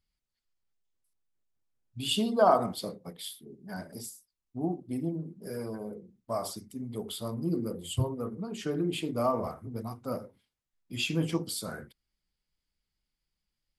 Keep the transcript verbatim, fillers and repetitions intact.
Bir şeyle anımsatmak istiyorum. Yani es- bu benim e, bahsettiğim doksanlı yılların sonlarında şöyle bir şey daha vardı. Ben hatta eşime çok ısrar ettim.